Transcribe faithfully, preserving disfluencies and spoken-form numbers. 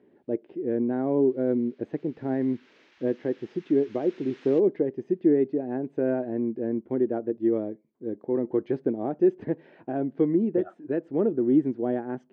like uh, now um, a second time uh, try to situate, rightly so, try to situate your answer and, and pointed out that you are uh, quote unquote just an artist. um, for me, that's, yeah. that's one of the reasons why I ask